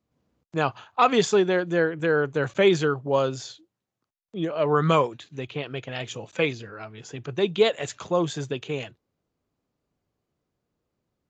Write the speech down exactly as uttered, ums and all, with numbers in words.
Now, obviously, their their their their phaser was, you know, a remote. They can't make an actual phaser, obviously, but they get as close as they can.